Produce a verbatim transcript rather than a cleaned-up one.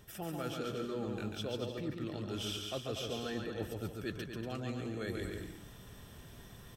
found myself alone and saw the people on this other side of the pit running away.